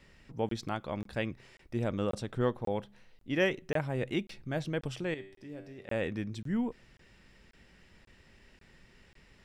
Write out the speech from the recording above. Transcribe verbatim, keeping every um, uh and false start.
hvor vi snakker omkring det her med at tage kørekort. I dag, der har jeg ikke Mads med på slæb. Det her, det er et interview.